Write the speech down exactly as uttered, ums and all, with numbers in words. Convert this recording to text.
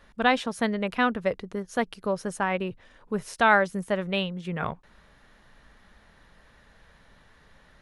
But I shall send an account of it to the Psychical Society, with stars instead of names, you know.